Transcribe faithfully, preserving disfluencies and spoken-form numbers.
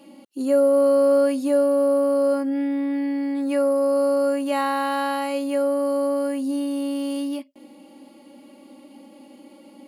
yo yo yo ya yo yi